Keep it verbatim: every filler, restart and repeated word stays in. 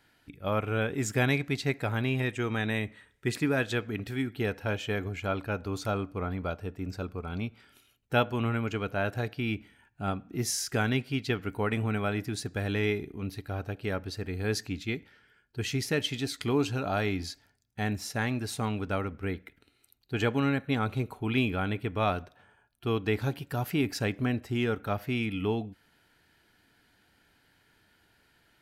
और इस गाने के पीछे एक कहानी है जो मैंने पिछली बार जब इंटरव्यू किया था श्रेया घोषाल का, दो साल पुरानी बात है, तीन साल पुरानी, तब उन्होंने मुझे बताया था कि इस गाने की जब रिकॉर्डिंग होने वाली थी उससे पहले उनसे कहा था कि आप इसे रिहर्स कीजिए. तो she said she just close her eyes and sang the song without a break. तो जब उन्होंने अपनी आंखें खोली गाने के बाद तो देखा कि काफ़ी एक्साइटमेंट थी और काफ़ी लोग